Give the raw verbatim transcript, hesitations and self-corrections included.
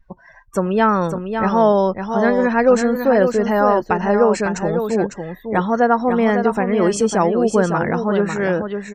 怎么样怎么样，然后好像就是他肉身碎了，所以他要把他的肉身重塑，然后再到后面就反正有一些小误会嘛，然后就是